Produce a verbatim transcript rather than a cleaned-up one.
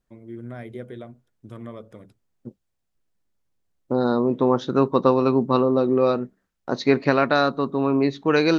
এবং বিভিন্ন আইডিয়া পেলাম। ধন্যবাদ তোমাকে। হ্যাঁ, আমি তোমার সাথেও কথা বলে খুব ভালো লাগলো। আর আজকের খেলাটা তো তুমি মিস করে গেলে।